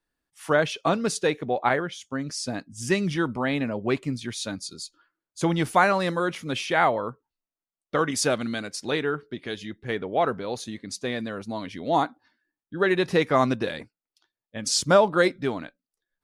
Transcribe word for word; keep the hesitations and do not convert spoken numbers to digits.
fresh, unmistakable Irish Spring scent zings your brain and awakens your senses. So when you finally emerge from the shower thirty-seven minutes later, because you pay the water bill so you can stay in there as long as you want, you're ready to take on the day and smell great doing it.